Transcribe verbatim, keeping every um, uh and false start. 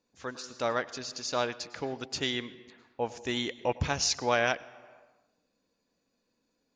conference, the directors decided to call the team of the Opaskwayak